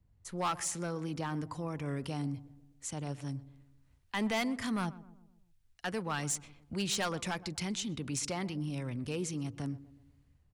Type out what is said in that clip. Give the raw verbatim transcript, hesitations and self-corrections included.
To walk slowly down the corridor again, said Evelyn, and then come up. Otherwise, we shall attract attention to be standing here and gazing at them.